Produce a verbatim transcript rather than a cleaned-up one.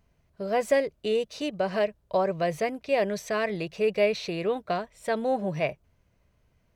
ग़ज़ल एक ही बहर और वज़न के अनुसार लिखे गए शेरों का समूह है।